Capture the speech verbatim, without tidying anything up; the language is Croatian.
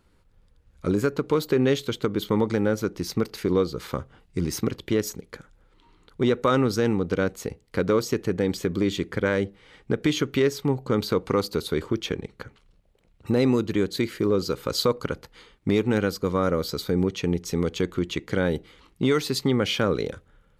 Ali zato postoji nešto što bismo mogli nazvati smrt filozofa ili smrt pjesnika. U Japanu zen mudraci, kada osjete da im se bliži kraj, napišu pjesmu kojom se oproste od svojih učenika. Najmudriji od svih filozofa, Sokrat, mirno je razgovarao sa svojim učenicima očekujući kraj i još se s njima šalija.